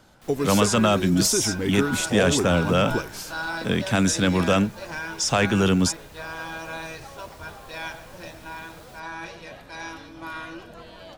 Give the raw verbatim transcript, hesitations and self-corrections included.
Ramazan abimiz yetmişli yaşlarda, kendisine buradan saygılarımız.